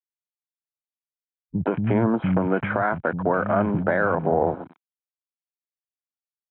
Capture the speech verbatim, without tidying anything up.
The fumes from the traffic were unbearable.